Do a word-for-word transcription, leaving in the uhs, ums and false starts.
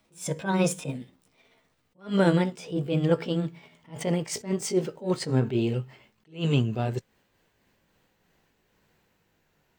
It surprised him. One moment he'd been looking at an expensive automobile gleaming by the